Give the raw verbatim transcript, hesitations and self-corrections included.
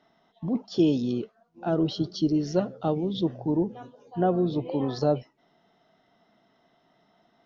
bukeye arushyikiriza abuzukuru n'abuzukuruza be